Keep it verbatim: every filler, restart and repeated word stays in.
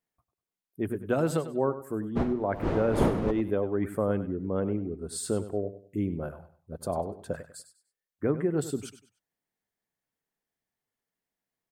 If it doesn't work for you like it does for me, they'll refund your money with a simple email. That's all it takes. Go get a subscription.